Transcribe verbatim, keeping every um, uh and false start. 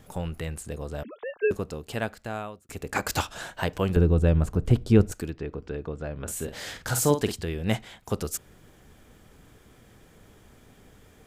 コンテンツでございます。ということをキャラクターをつけて書くと、はい、ポイントでございます。これ敵を作るということでございます。仮想敵というね、ことをつ